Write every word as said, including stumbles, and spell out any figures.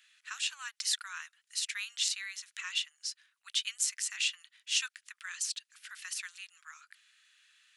How shall I describe the strange series of passions which in succession shook the breast of Professor Liedenbrock?